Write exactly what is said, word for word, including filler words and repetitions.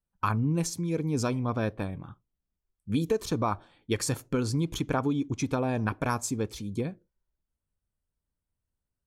a nesmírně zajímavé téma. Víte třeba, jak se v Plzni připravují učitelé na práci ve třídě?